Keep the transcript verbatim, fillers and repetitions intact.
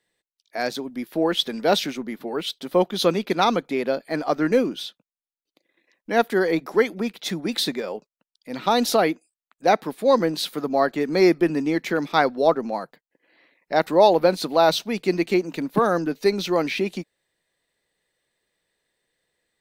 as it would be forced, investors would be forced, to focus on economic data and other news. And after a great week two weeks ago, in hindsight, that performance for the market may have been the near-term high watermark. After all, events of last week indicate and confirm that things are on shaky